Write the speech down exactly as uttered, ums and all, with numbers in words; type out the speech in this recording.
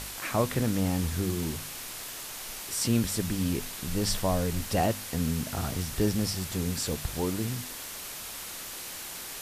how can a man who seems to be this far in debt and uh, his business is doing so poorly